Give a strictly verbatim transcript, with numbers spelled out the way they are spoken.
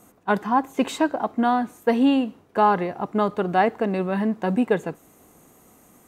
अर्थात शिक्षक अपना सही कार्य, अपना उत्तरदायित्व का निर्वहन तभी कर सकते